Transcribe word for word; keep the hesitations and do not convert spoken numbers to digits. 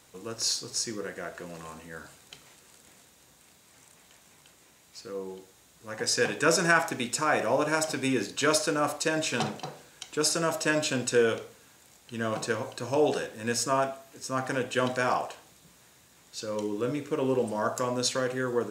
But let's let's see what I got going on here. So, like I said, it doesn't have to be tight. All it has to be is just enough tension, just enough tension to, you know, to to hold it, and it's not it's not going to jump out. So let me put a little mark on this right here where the